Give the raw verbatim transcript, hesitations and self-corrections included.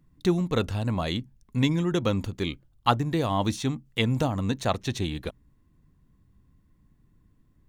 ഏറ്റവും പ്രധാനമായി, നിങ്ങളുടെ ബന്ധത്തിൽ അതിന്റെ ആവശ്യം എന്താണെന്ന് ചർച്ച ചെയ്യുക.